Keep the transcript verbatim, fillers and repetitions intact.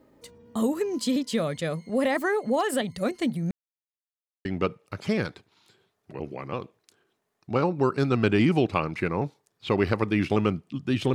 O M G, Georgia. Whatever it was, I don't think you... But I can't. Well, why not? Well, we're in the medieval times, you know, so we have these limit these